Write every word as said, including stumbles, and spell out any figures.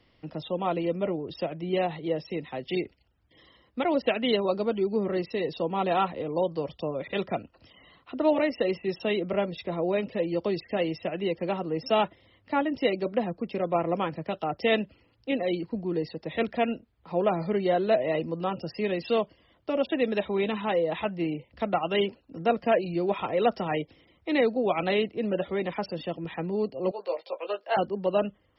Soomaaliya Marwo Sacdiya Yaasiin Xaaji. Marwo Sacdiya waa gabadhii ugu horeysay ee Soomaali ah ee loo doorto xilkan. Haddaba waraysi ay siisay barnaamijka haweenka iyo qoyska ay Sacdiya kaga hadlaysaa kaalintii ay gabdhaha ku jira baarlamaanka ka qaateen in ay ku guuleysato xilkan howlaha horyaalla ee ay mudnaanta siinayso doorashadii madaxweynaha ee axadii ka dhacday dalka iyo waxa ay la tahay inay ugu wacnayd in madaxweyne Xasan Sheekh Maxamuud lagu doorto codad aad u badan